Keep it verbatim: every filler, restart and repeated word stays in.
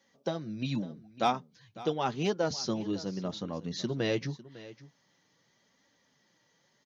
mil, tá? Então, a redação do Exame Nacional do Ensino Médio